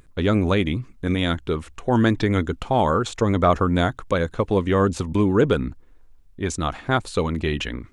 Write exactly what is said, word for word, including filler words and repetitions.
A young lady, in the act of tormenting a guitar strung about her neck by a couple of yards of blue ribbon, is not half so engaging